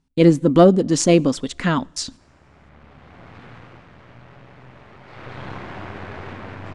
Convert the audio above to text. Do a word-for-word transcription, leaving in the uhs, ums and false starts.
It is the blow that disables which counts.